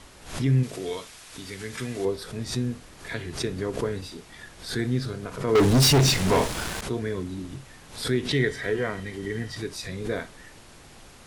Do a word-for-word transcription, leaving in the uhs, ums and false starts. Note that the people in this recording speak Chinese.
英国已经跟中国重新开始建交关系，所以你所拿到的一切情报都没有意义，所以这个才让那个零零七的前一代